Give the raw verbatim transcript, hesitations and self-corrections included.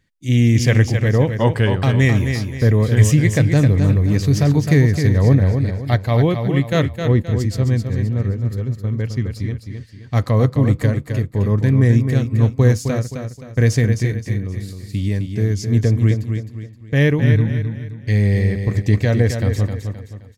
y se recuperó, se recuperó okay, okay. a medias, pero sí, sigue sí, cantando, sigue hermano, y eso es algo que, que se le abona. Acabo de publicar hoy, precisamente, en las redes sociales, pueden ver si lo siguen. Acabo de publicar que por orden médica no puede estar presente en los siguientes meet and greet, pero eh, porque tiene que darle descanso.